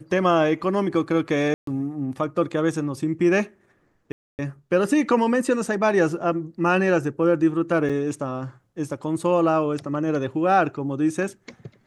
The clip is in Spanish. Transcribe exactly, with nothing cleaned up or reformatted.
tema económico creo que es un, un factor que a veces nos impide. Pero sí, como mencionas, hay varias ah, maneras de poder disfrutar eh, esta, esta consola o esta manera de jugar, como dices.